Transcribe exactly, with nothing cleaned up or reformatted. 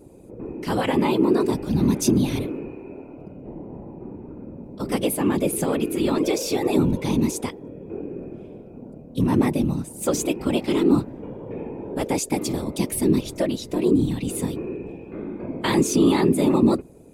変わらないものがこの町にある。おかげさまで創立よんじゅっしゅうねんを迎えました。今までも、そしてこれからも、私たちはお客様一人一人に寄り添い、安心安全をもって